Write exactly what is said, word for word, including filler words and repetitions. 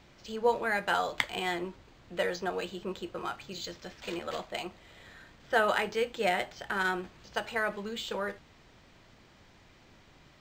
He won't wear a belt, and there's no way he can keep him up. He's just a skinny little thing. So I did get um, just a pair of blue shorts.